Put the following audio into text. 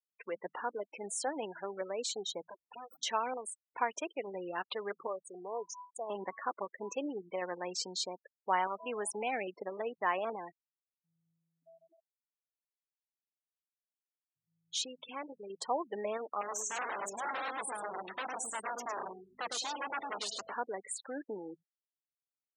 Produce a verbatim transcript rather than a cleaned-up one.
with the public concerning her relationship with Charles, particularly after reports emerged saying the couple continued their relationship while he was married to the late Diana. She candidly told the Mail on Saturday that she had pushed public scrutiny.